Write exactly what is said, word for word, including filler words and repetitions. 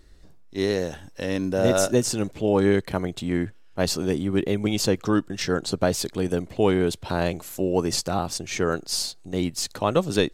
Yeah, and uh, that's that's an employer coming to you basically that you would. And when you say group insurance, so basically the employer is paying for their staff's insurance needs, kind of. Is that